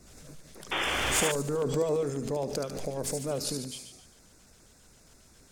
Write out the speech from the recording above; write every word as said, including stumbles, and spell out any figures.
For our dear brothers who brought that powerful message.